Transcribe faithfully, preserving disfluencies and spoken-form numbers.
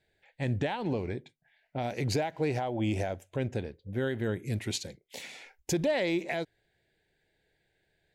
and download it uh, exactly how we have printed it. Very, very interesting. Today, as